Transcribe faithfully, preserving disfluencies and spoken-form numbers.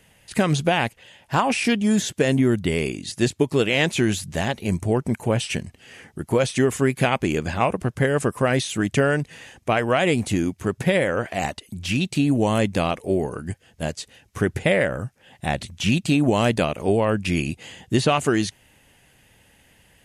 comes back, how should you spend your days? This booklet answers that important question. Request your free copy of How to Prepare for Christ's Return by writing to prepare at g t y dot org. That's prepare at g t y dot org. This offer is